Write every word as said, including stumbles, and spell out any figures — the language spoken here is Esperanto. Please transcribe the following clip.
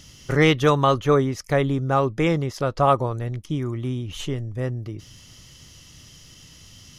Reĝo malĝojis kaj li malbenis la tagon, en kiu li ŝin vendis.